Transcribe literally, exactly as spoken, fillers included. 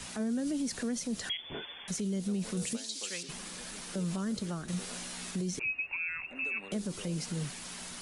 I remember his caressing touch as he led me from tree to tree, from vine to vine, and his ever pleased me.